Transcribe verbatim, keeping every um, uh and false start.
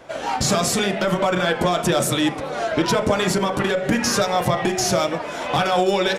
So asleep, everybody in the party asleep. The Japanese might play a big song of a big song and I hold it.